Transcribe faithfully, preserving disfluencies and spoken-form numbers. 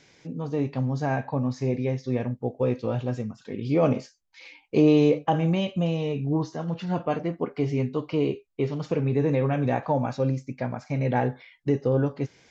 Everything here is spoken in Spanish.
nos dedicamos a conocer y a estudiar un poco de todas las demás religiones. Eh, a mí me, me gusta mucho esa parte porque siento que eso nos permite tener una mirada como más holística, más general de todo lo que